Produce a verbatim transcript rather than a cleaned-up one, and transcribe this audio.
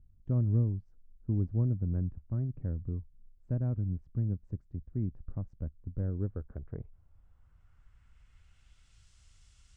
John Rose, who was one of the men to find Caribou, set out in the spring of sixty-three to prospect the Bear River country.